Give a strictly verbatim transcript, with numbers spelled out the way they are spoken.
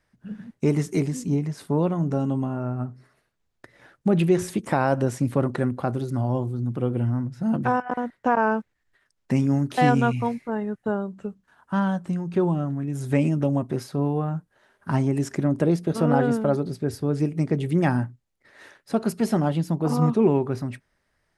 Eles, eles, e eles foram dando uma, uma diversificada, assim, foram criando quadros novos no programa, sabe? Ah, tá. Tem um É, eu não que, acompanho tanto. ah, tem um que eu amo. Eles vendam uma pessoa, aí eles criam três personagens para Ah, as outras pessoas e ele tem que adivinhar. Só que os personagens são coisas ó, muito loucas, são tipo